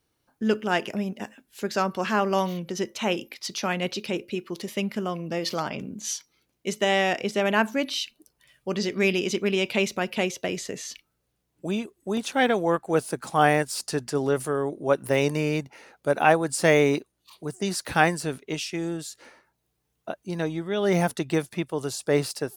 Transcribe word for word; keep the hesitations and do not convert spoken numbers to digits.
look like? I mean, for example, how long does it take to try and educate people to think along those lines? Is there is there an average, or does it really is it really a case by case basis? We we try to work with the clients to deliver what they need, but I would say with these kinds of issues, uh, you know, you really have to give people the space to